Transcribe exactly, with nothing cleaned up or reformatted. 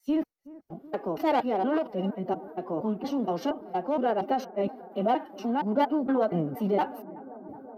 Zirako zarakia nolokten eta kontasun gauzak dako raratas emartasuna guratu bluaten zirela.